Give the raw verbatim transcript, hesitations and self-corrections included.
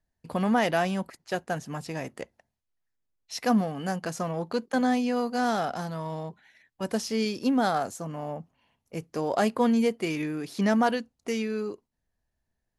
この前 ライン 送っちゃったんです、間違えて。しかも、なんかその送った内容が、あの、私、今、その、えっと、アイコンに出ているひなまるっていう